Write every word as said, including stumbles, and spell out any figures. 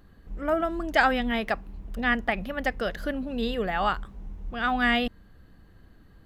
แล้วแล้วมึงจะเอายังไงกับงานแต่งที่มันจะเกิดขึ้นพรุ่งนี้อยู่แล้วอ่ะมึงเอาไง